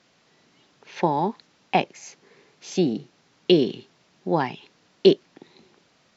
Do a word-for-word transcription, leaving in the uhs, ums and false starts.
four X C A Y eight